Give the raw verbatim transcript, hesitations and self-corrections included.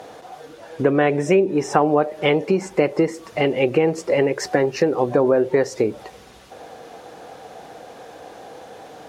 The magazine is somewhat anti-statist and against an expansion of the welfare state.